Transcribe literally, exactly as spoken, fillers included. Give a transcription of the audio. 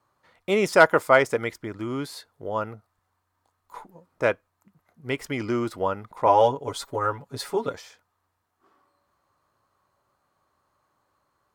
Any sacrifice that makes me lose one, that makes me lose one, crawl or squirm is foolish.